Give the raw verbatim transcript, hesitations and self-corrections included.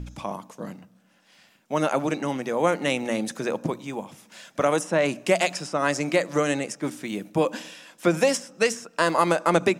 park run. One that I wouldn't normally do. I won't name names because it'll put you off. But I would say get exercising, get running, it's good for you. But for this, this um, I'm, a, I'm a big